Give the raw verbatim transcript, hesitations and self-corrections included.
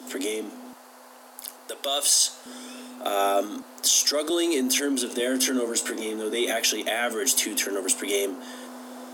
per game. The Buffs, um, struggling in terms of their turnovers per game, though they actually average two turnovers per game.